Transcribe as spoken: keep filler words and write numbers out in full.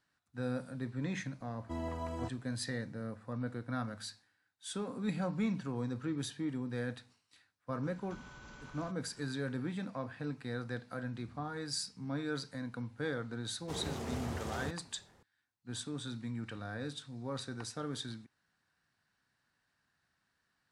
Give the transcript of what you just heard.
the definition of what you can say the pharmacoeconomics. So we have been through in the previous video that pharmacoeconomics is a division of healthcare that identifies, measures and compares the resources being utilized resources being utilized versus the services